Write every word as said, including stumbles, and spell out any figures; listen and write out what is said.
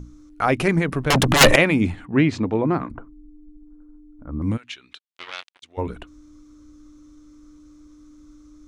I came here prepared to pay any reasonable amount. And the merchant drew out his wallet.